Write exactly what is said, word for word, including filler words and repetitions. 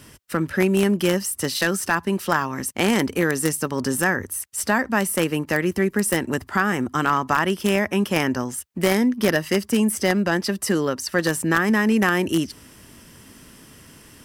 From premium gifts to show-stopping flowers and irresistible desserts, start by saving thirty-three percent with Prime on all body care and candles. Then get a fifteen stem bunch of tulips for just nine ninety-nine each.